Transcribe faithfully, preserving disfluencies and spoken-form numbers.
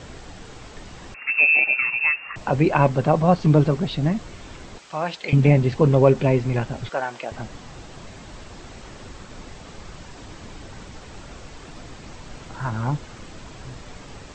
अभी आप बताओ, बहुत सिंपल सा क्वेश्चन है। फर्स्ट इंडियन जिसको नोबेल प्राइज मिला था उसका नाम क्या था? हाँ।